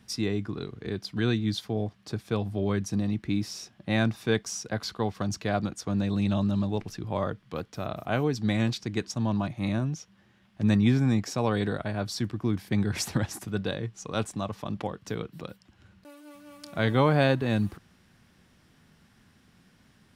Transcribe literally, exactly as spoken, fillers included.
C A glue. It's really useful to fill voids in any piece and fix ex-girlfriend's cabinets when they lean on them a little too hard. But uh, I always manage to get some on my hands, and then using the accelerator, I have super glued fingers the rest of the day, so that's not a fun part to it. But I go ahead and